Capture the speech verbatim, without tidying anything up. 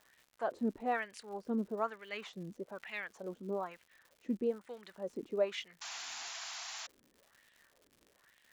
that her parents or some of her other relations, if her parents are not alive, should be informed of her situation.